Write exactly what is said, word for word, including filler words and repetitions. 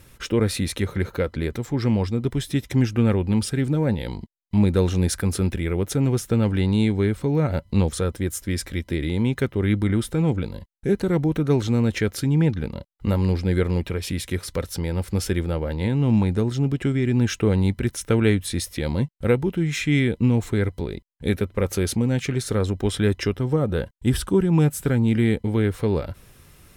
что российских легкоатлетов уже можно допустить к международным соревнованиям. Мы должны сконцентрироваться на восстановлении вэ эф эл а, но в соответствии с критериями, которые были установлены. Эта работа должна начаться немедленно. Нам нужно вернуть российских спортсменов на соревнования, но мы должны быть уверены, что они представляют системы, работающие no fair play. Этот процесс мы начали сразу после отчета ВАДА, и вскоре мы отстранили вэ эф эл а.